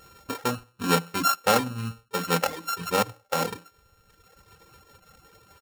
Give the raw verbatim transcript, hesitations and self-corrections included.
який стані